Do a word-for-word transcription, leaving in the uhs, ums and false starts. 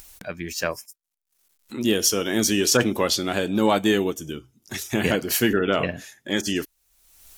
of yourself? Yeah. So to answer your second question, I had no idea what to do. I yeah. had to figure it out. Yeah. Answer your